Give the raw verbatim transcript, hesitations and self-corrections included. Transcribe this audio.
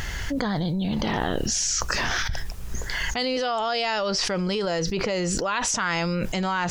got in your desk. And he's all, oh yeah, it was from Leela's, because last time in the last